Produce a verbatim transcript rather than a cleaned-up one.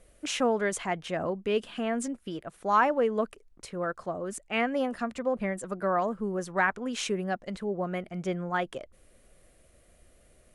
shoulders had Joe, big hands and feet, a flyaway look to her clothes, and the uncomfortable appearance of a girl who was rapidly shooting up into a woman and didn't like it.